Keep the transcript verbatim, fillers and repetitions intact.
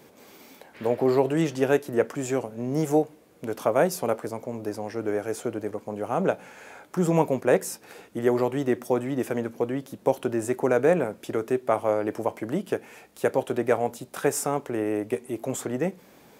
Donc aujourd'hui, je dirais qu'il y a plusieurs niveaux de travail sur la prise en compte des enjeux de R S E, de développement durable, plus ou moins complexes. Il y a aujourd'hui des produits, des familles de produits qui portent des écolabels pilotés par les pouvoirs publics, qui apportent des garanties très simples et, et consolidées